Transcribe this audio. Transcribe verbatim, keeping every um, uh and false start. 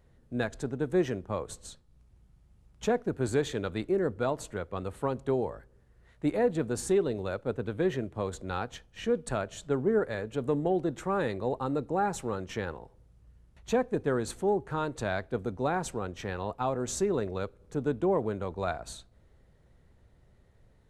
next to the division posts. Check the position of the inner belt strip on the front door. The edge of the ceiling lip at the division post notch should touch the rear edge of the molded triangle on the glass run channel. Check that there is full contact of the glass run channel outer ceiling lip to the door window glass.